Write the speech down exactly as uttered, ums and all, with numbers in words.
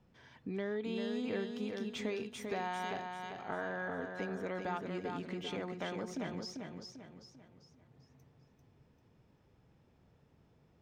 nerdy, nerdy or geeky, or geeky traits, traits that, that are things that are about you that you can share with our listeners.